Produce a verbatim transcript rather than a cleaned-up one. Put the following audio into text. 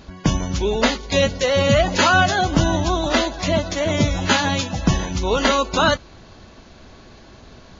বুকেতে ধর মুখেতে নাই কোনো কথা